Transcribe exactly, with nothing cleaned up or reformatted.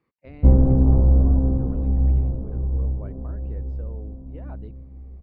and it's across the world. You're really competing with a worldwide market. So yeah, they